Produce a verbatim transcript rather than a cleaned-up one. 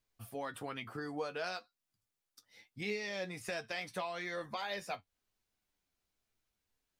four twenty crew, what up? Yeah, and he said, thanks to all your advice. I